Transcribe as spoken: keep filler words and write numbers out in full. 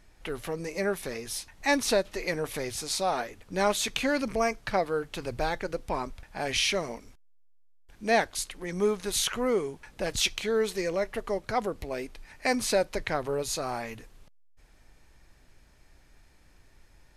from the interface and set the interface aside. Now secure the blank cover to the back of the pump as shown. Next, remove the screw that secures the electrical cover plate and set the cover aside.